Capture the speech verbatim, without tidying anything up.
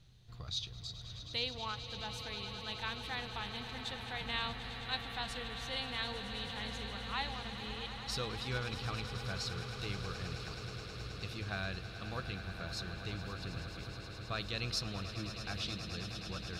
questions. They want the best for you. Like, I'm trying to find internships right now. My professors are sitting down with me trying to see where I want to be. So if you have an accounting professor, they work in accounting. If you had a marketing professor, they worked in that field. By getting someone who actually lived what they're